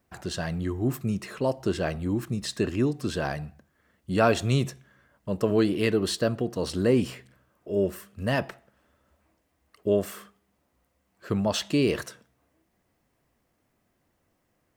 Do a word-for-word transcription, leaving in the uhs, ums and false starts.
te zijn. Je hoeft niet glad te zijn. Je hoeft niet steriel te zijn. Juist niet, want dan word je eerder bestempeld als leeg of nep of gemaskeerd.